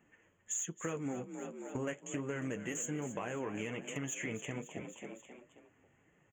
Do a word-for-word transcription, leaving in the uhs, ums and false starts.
Supramolecular medicinal, bioorganic chemistry, and chemical